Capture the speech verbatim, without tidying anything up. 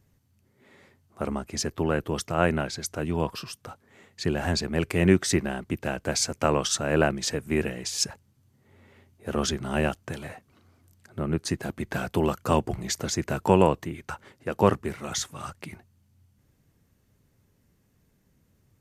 Varmaankin se tulee tuosta ainaisesta juoksusta, sillä hän se melkein yksinään pitää tässä talossa elämisen vireissä. Ja Rosina ajattelee, no nyt sitä pitää tulla kaupungista sitä kolotiita ja korpinrasvaakin.